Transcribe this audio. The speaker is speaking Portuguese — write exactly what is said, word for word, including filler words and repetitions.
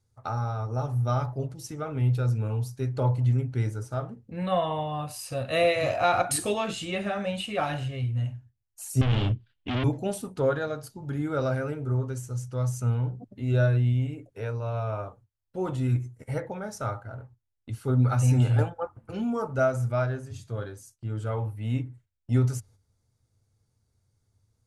a lavar compulsivamente as mãos, ter toque de limpeza, sabe? Nossa, é, a, a psicologia realmente age aí, né? Sim. E no consultório ela descobriu, ela relembrou dessa situação e aí ela pôde recomeçar, cara. E foi assim, é Entendi. uma, uma das várias histórias que eu já ouvi e outras